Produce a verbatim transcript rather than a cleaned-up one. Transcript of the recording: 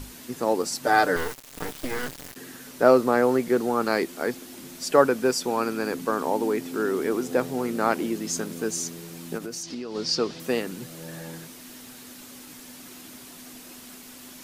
with all the spatter right here. That was my only good one. I, I started this one and then it burnt all the way through. It was definitely not easy since this, you know, the steel is so thin.